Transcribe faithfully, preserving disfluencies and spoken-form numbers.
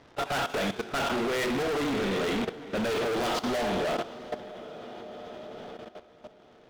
attaching to paddle wear more evenly and therefore last longer.